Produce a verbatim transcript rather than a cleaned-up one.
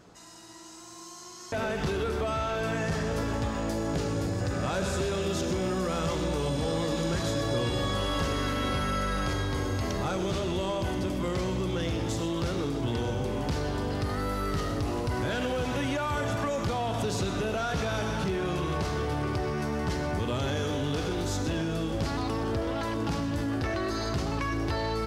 I did it by. I sailed a schooner around the Horn of Mexico. I went aloft to furl the mainsail and the blow. And when the yards broke off, they said that I got killed. But I am living still.